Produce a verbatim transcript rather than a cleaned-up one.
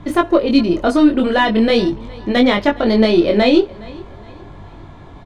sappo e ɗiɗi a sowi ɗum laabi nayi daña capanɗe nayi e nayi